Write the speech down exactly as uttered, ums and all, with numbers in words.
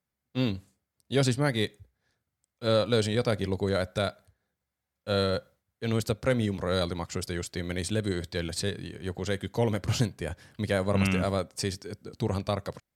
Mm. Joo, siis mäkin ö, löysin jotakin lukuja, että ö, noista premium royalty-maksuista justiin menisi levyyhtiöille se joku seitsemänkymmentäkolme prosenttia, mikä on varmasti mm. aivan siis turhan tarkka.